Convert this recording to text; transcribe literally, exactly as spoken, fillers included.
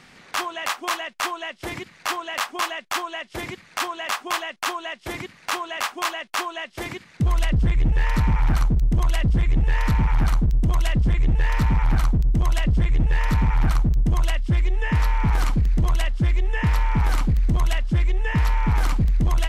Pull that, pull that, pull that trigger. Pull that, pull that, pull that trigger. Pull that, pull that, pull that trigger. Pull that, pull that, pull that trigger. Pull that trigger now. Pull that trigger now. Pull that trigger now. Pull that trigger now. Pull that trigger now. Pull that trigger now. Pull that trigger now. Pull that.